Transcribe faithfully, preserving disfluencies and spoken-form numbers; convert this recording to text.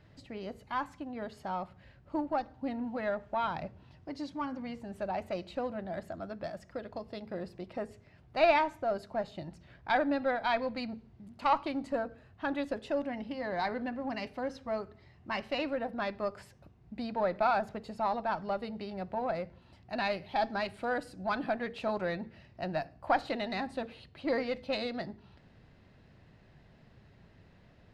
It's asking yourself who, what, when, where, why, which is one of the reasons that I say children are some of the best critical thinkers, because they ask those questions. I remember I will be talking to hundreds of children here. I remember when I first wrote my favorite of my books, B-Boy Buzz, which is all about loving being a boy. And I had my first one hundred children, and the question and answer period came, and